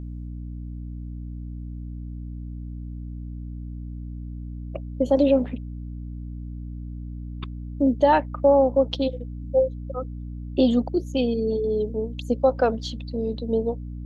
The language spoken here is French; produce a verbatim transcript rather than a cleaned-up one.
C'est ça les gens plus. D'accord, ok. Bon, et du coup, c'est c'est quoi comme type de, de maison?